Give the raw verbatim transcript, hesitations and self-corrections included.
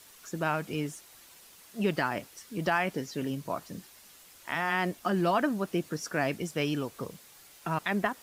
talks about is your diet. Your diet is really important. And a lot of what they prescribe is very local. Uh, and that's